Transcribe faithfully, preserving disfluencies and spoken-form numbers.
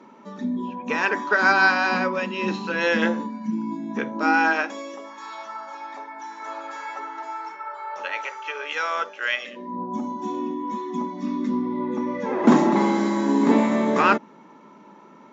You gotta cry when you say goodbye. Take it to your dream.